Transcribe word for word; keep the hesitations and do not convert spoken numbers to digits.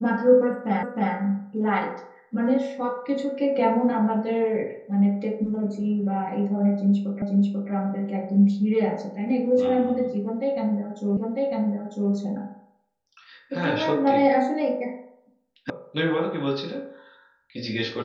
মাথার উপর fan fan light, মানে সবকিছুকে কেমন আমাদের মানে টেকনোলজি বা এই ধরনের জিনিসপত্র জিনিসপত্র আমাদেরকে একদম ঘিরে আছে, তাই না? এগুলো ছাড়া হুম হুম। আমাদের জীবনটাই কেন দেওয়া চল জীবনটাই কেন দেওয়া চলছে না। তো হ্যাঁ তোমার সত্যি। মানে আসলে তুমি বলো কি বলছিলে, কি জিজ্ঞেস